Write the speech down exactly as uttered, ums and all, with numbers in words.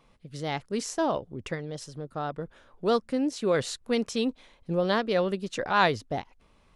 "Exactly so," returned Missus Micawber. "Wilkins, you are squinting, and will not be able to get your eyes back."